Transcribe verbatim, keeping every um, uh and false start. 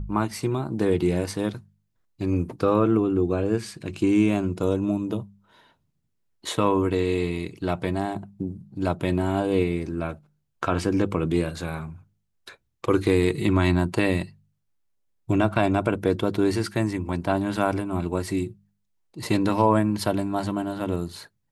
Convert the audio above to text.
máxima debería de ser en todos los lugares, aquí en todo el mundo, sobre la pena, la pena de la cárcel de por vida. O sea, porque imagínate una cadena perpetua, tú dices que en cincuenta años salen o algo así. Siendo joven salen más o menos a los